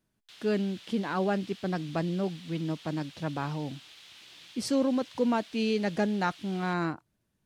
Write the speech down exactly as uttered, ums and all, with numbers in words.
ken kinaawan ti panagbannog wenno panagtrabaho. Isurumat ko mati naganak nga